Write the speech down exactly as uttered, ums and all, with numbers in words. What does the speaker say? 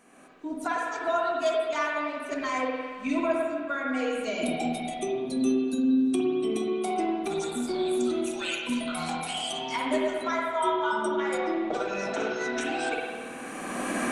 who touched the Golden Gate Gathering tonight. You were super amazing. And this is my song.